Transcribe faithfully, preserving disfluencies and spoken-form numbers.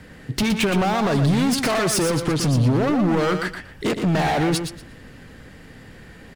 Teacher mama, used car salesperson, your work, it matters